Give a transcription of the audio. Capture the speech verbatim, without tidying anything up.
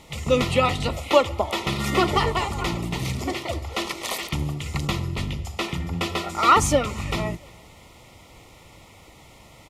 No, Josh, the football. Awesome.